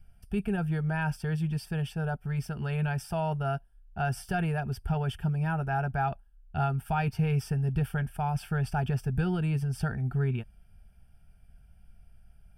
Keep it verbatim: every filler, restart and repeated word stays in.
Speaking of your master's, you just finished that up recently, and I saw the uh, study that was published coming out of that about um, phytase and the different phosphorus digestibilities in certain ingredients.